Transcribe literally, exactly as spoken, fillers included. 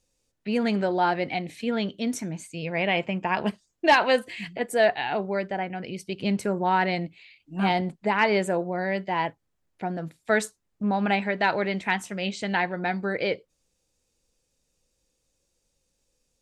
feeling the love and, and feeling intimacy, right? I think that was, that was, that's a, a word that I know that you speak into a lot. And, yeah. and that is a word that from the first moment I heard that word in transformation, I remember it